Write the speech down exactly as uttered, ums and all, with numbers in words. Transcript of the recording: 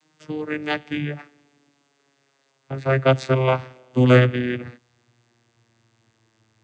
Suurin näkijä. Hän sai katsella tuleviin